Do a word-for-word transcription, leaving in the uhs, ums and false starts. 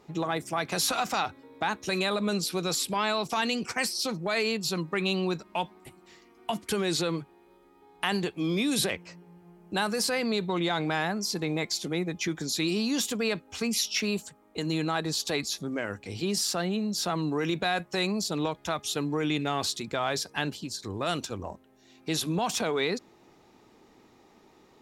life like a surfer, battling elements with a smile, finding crests of waves and bringing with op- optimism and music. Now, this amiable young man sitting next to me that you can see, he used to be a police chief in the United States of America. He's seen some really bad things and locked up some really nasty guys, and he's learnt a lot. His motto is,